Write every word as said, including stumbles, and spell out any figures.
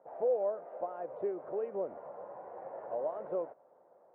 four five two Cleveland. Alonso